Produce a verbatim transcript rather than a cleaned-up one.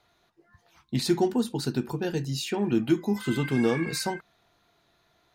Il se compose pour cette première édition de deux courses autonomes sans